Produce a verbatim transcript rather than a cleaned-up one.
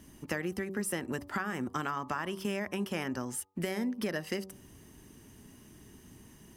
thirty-three percent with Prime on all body care and candles. Then get a fifty